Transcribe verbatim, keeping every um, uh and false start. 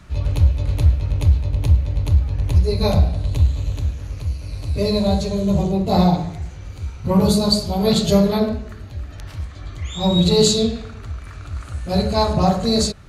ಇದೀಗ ಬೇರೆ ರಾಜ್ಯಗಳಿಂದ ಬಂದಂತಹ ಪ್ರೊಡ್ಯೂಸರ್ಸ್ ರಮೇಶ್ ಜೋಗ್ಲನ್ और विजय सिंह मेरे का भारतीय